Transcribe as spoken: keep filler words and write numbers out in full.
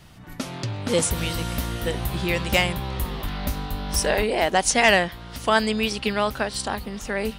There's the music that you hear in the game. So yeah, that's how to find the music in Roller Coaster Tycoon three.